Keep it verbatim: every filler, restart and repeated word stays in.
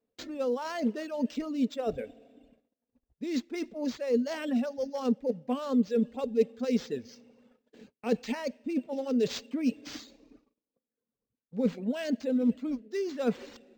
alive, they don't kill each other. These people say, La ilaha illallah, and put bombs in public places. Attack people on the streets with lantern and proof. These are